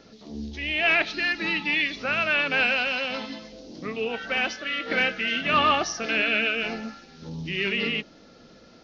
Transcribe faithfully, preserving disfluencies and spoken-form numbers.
Ještě vidíš zelené, luk pestrý, kvety jasné, i